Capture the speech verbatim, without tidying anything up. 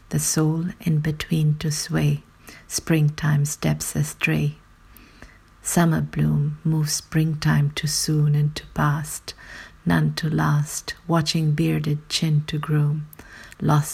the soul in between to sway, springtime steps astray. Summer bloom moves springtime too soon into past, none to last, watching bearded chin to groom, lost